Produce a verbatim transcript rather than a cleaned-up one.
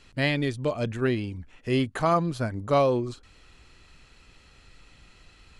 Man is but a dream. He comes and goes.